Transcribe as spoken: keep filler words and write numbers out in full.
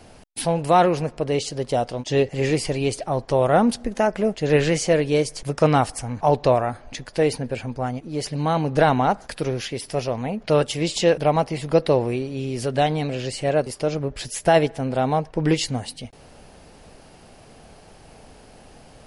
Są dwa różnych podejścia do teatru. Czy reżyser jest autorem spektaklu, czy reżyser jest wykonawcą autora, czy kto jest na pierwszym planie. Jeśli mamy dramat, który już jest stworzony, to oczywiście dramat jest gotowy i zadaniem reżysera jest to, żeby przedstawić ten dramat publiczności.